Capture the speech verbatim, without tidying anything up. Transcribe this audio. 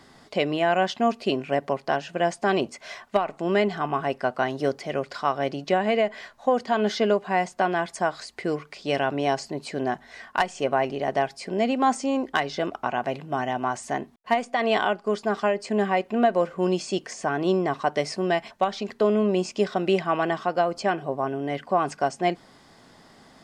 Թեմի առաջնորդին ռեպորտաժ Վրաստանից վարվում են համահայկական յոթերորդ խաղերի ջահերը, խորհրդանշելով Հայաստան-Արցախ սփյուռք եռամիասնությունը։ Այս եւ այլ իրադարձությունների մասին այժմ առավել մանրամասն։ Հայաստանի արտգործնախարարությունը հայտնում է, որ հունիսի քսանին նախատեսում է Վաշինգտոնում Մինսկի խմբի համանախագահության հովանու ներքո անցկացնել